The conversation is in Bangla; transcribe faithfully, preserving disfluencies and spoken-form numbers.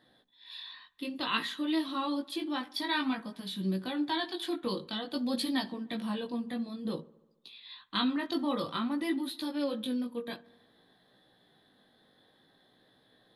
কিন্তু আসলে হওয়া উচিত বাচ্চারা আমার কথা শুনবে, কারণ তারা তো ছোট, তারা তো বোঝে না কোনটা ভালো কোনটা মন্দ। আমরা তো বড়, আমাদের বুঝতে হবে ওর জন্য কোটা।